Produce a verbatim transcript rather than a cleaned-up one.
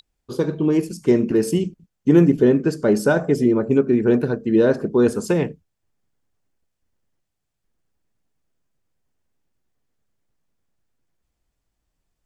O sea que tú me dices que entre sí tienen diferentes paisajes y me imagino que diferentes actividades que puedes hacer.